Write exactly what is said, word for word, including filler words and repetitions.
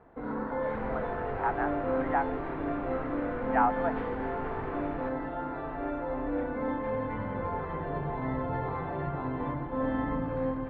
ชัดนะหรือยังยาวด้วย